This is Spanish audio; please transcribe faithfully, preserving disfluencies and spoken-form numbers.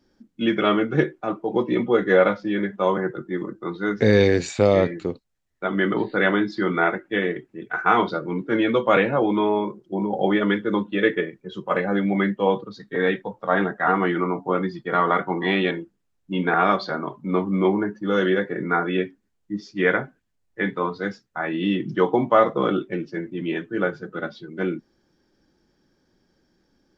literalmente al poco tiempo de quedar así en estado vegetativo. Entonces, eh, Exacto. también me gustaría mencionar que, que, ajá, o sea, uno teniendo pareja, uno, uno obviamente no quiere que, que su pareja de un momento a otro se quede ahí postrada en la cama y uno no pueda ni siquiera hablar con ella ni, ni nada, o sea, no, no, no es un estilo de vida que nadie quisiera. Entonces, ahí yo comparto el, el sentimiento y la desesperación del